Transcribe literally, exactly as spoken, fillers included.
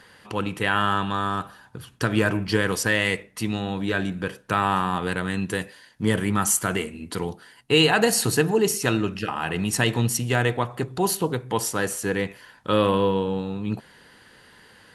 Politeama, tutta via Ruggero settimo, via Libertà, veramente mi è rimasta dentro. E adesso se volessi alloggiare, mi sai consigliare qualche posto che possa essere eh, in